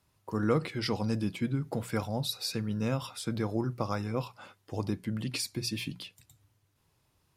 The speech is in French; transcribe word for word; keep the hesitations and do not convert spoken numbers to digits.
Colloques, journées d'études, conférences, séminaires se déroulent par ailleurs pour des publics spécifiques.